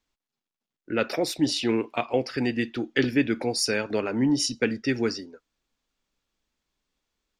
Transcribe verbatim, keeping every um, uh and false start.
La transmission a entraîné des taux élevés de cancer dans la municipalité voisine.